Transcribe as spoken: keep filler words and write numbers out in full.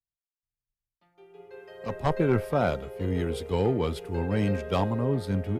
A popular fad a few years ago was to arrange dominoes into